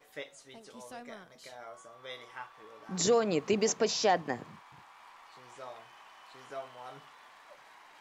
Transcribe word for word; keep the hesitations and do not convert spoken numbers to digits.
fits me to all so getting much. The girls. I'm really happy with that. Джонни, ты беспощадна. She's on. She's on one.